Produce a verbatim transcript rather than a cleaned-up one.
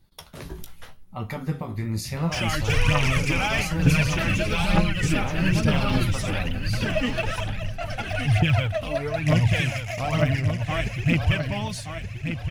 Al cap de poc d'iniciar la dansa, Okay. All right. All right. Hey, Pitbulls.